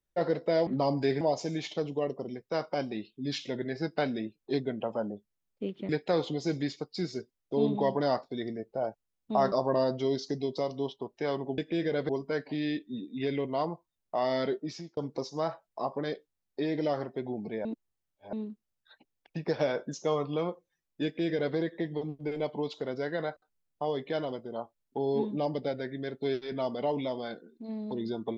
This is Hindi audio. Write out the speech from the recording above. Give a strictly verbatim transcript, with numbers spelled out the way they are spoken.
क्या करता है, नाम देख वहां से लिस्ट का जुगाड़ कर लेता है पहले ही, लिस्ट लगने से पहले ही एक घंटा पहले ठीक है। लेता है उसमें से बीस पच्चीस, तो हम्म उनको हम्म अपने हाथ पे लिख लेता है। आ, हम्म अपना जो इसके दो चार दोस्त होते हैं उनको एक एक रफ बोलता है कि ये लो नाम, और इसी कंपस में अपने एक लाख रुपए घूम रहे हम्म हैं। हम्म ठीक है, इसका मतलब एक एक रफ एक एक बंदे ने अप्रोच करा जाएगा ना। हाँ भाई क्या नाम है तेरा, वो हम्म नाम बताया था कि मेरे तो ये नाम है, राहुल नाम है हम्म, फॉर एग्जाम्पल।